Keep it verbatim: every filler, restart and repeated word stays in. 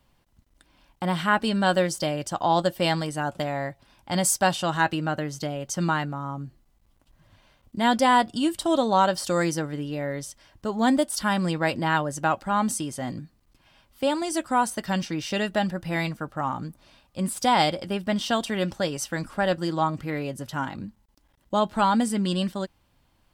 And a happy Mother's Day to all the families out there, and a special happy Mother's Day to my mom. Now, Dad, you've told a lot of stories over the years, but one that's timely right now is about prom season. Families across the country should have been preparing for prom. Instead, they've been sheltered in place for incredibly long periods of time. While prom is a meaningful